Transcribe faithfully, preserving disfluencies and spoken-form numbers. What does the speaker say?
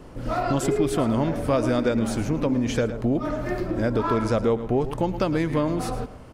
Não se funciona. Vamos fazer uma denúncia junto ao Ministério Público, né, doutora Isabel Porto, como também vamos